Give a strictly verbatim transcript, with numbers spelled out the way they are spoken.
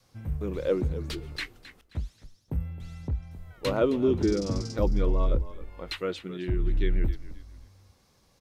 Literally everything was different. Well, having Luka uh, helped me a lot my freshman year. We came here